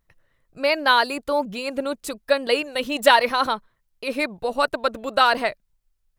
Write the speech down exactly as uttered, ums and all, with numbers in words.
ਮੈਂ ਨਾਲੀ ਤੋਂ ਗੇਂਦ ਨੂੰ ਚੁੱਕਣ ਲਈ ਨਹੀਂ ਜਾ ਰਿਹਾ ਹਾਂ। ਇਹ ਬਹੁਤ ਬਦਬੂਦਾਰ ਹੈ।